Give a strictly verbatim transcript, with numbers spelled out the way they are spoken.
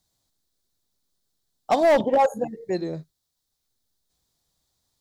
Ama o biraz zevk veriyor.